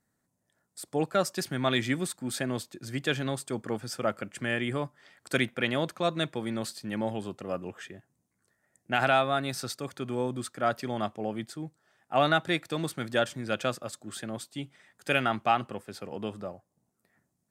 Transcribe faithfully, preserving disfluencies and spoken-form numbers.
V Spolcaste sme mali živú skúsenosť s vyťaženosťou profesora Krčméryho, ktorý pre neodkladné povinnosti nemohol zotrvať dlhšie. Nahrávanie sa z tohto dôvodu skrátilo na polovicu, ale napriek tomu sme vďační za čas a skúsenosti, ktoré nám pán profesor odovzdal.